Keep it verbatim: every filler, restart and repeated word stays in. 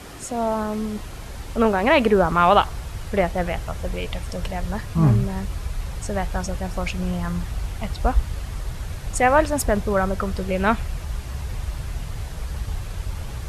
Så um, og noen ganger jeg gruer meg også da, fordi at jeg vet at det blir tøft og krevende, mm. men uh, så vet jeg altså at jeg får så mye igjen etterpå. Så jeg var liksom spent på hvordan det kom til å bli nå.